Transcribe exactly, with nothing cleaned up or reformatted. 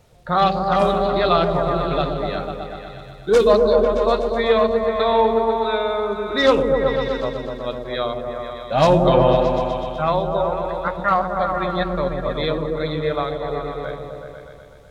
Casa un dialogo con Latvia. Lielāko Latvijā daudz lielu Latvijā. Daugavā. Daugavā. Atkal, kad viņi ietaupa lielu, ka viņi lielāko Latvijā.